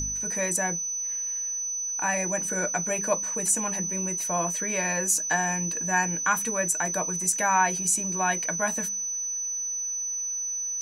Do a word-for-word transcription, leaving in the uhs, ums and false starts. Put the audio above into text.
because I I went through a breakup with someone I'd been with for three years, and then afterwards I got with this guy who seemed like a breath of